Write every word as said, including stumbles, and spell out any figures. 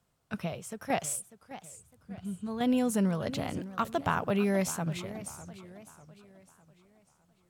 Okay, so Chris, so Chris, so Chris. millennials and religion. Off the bat, what are your assumptions?